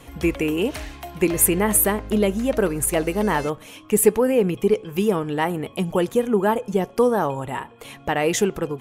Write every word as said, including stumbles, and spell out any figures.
D T E, del SENASA y la Guía Provincial de Ganado, que se puede emitir vía online en cualquier lugar y a toda hora. Para ello, el productor